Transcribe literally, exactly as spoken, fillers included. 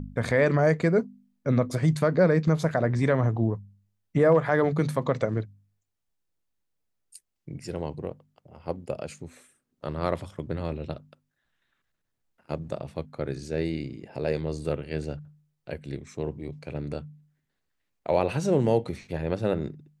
تخيل معايا كده انك صحيت فجأة لقيت نفسك على جزيرة مهجورة. ايه اول حاجة ممكن تفكر تعملها؟ جزيرة مهجورة. هبدأ أشوف أنا هعرف أخرج منها ولا لأ. هبدأ أفكر إزاي هلاقي مصدر غذاء، أكلي وشربي والكلام ده، أو على حسب الموقف. يعني مثلا